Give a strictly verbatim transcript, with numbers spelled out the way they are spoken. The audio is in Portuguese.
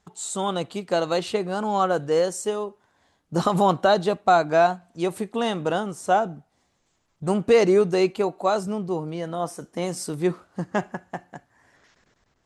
sono aqui, cara. Vai chegando uma hora dessa, eu dá uma vontade de apagar. E eu fico lembrando, sabe? De um período aí que eu quase não dormia. Nossa, tenso, viu?